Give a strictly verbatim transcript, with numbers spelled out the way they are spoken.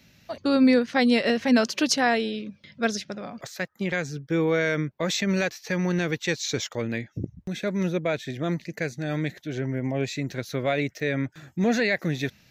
Były miłe, fajnie, fajne odczucia i bardzo się podobało. Ostatni raz byłem osiem lat temu na wycieczce szkolnej. Musiałbym zobaczyć. Mam kilka znajomych, którzy by może się interesowali tym. Może jakąś dziewczynę.